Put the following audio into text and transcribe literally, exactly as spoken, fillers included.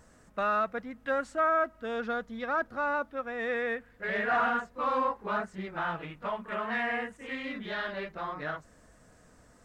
Pa petite sotte, je t'y rattraperai. Hélas, pourquoi si Marie tombe que l'on est si bien est en garce?